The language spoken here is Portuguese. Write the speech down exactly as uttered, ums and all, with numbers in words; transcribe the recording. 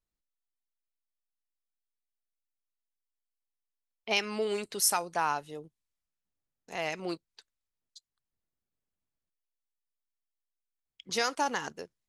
É muito saudável. É muito. Adianta nada.